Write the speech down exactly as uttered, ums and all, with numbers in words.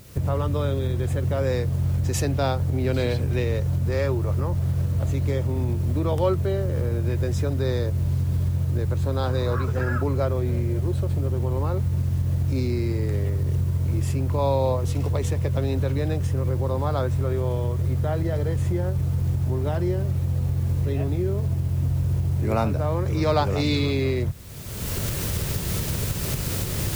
Se está hablando de, de cerca de sesenta millones de, de euros, ¿no? Así que es un duro golpe, eh, detención de, de personas de origen búlgaro y ruso, si no recuerdo mal, y, y cinco, cinco países que también intervienen, si no recuerdo mal, a ver si lo digo, Italia, Grecia, Bulgaria, Reino Unido y Holanda. Y, Holanda. y